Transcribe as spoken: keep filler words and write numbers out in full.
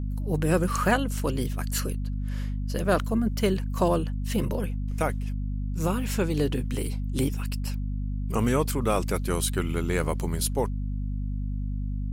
och behöver själv få livvaktsskydd. Så jag är välkommen till Carl Finnborg. Tack. Varför ville du bli livvakt? Ja, men jag trodde alltid att jag skulle leva på min sport.